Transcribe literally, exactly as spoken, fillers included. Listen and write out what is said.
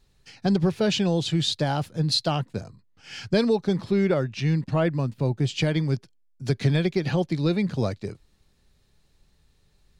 and the professionals who staff and stock them. Then we'll conclude our June Pride Month focus chatting with the Connecticut Healthy Living Collective.